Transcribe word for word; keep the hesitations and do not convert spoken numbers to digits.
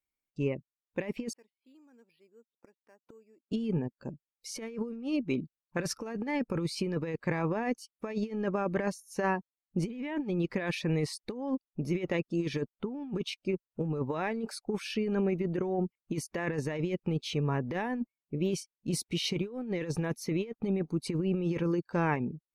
Профессор Симонов живет с простотою инока. Вся его мебель, раскладная парусиновая кровать военного образца, деревянный некрашенный стол, две такие же тумбочки, умывальник с кувшином и ведром и старозаветный чемодан, весь испещренный разноцветными путевыми ярлыками.